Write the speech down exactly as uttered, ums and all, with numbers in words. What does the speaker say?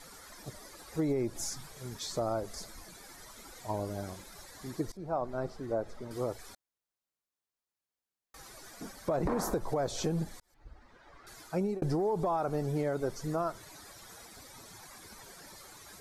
three eighths inch sides all around. You can see how nicely that's going to look. But here's the question. I need a drawer bottom in here that's not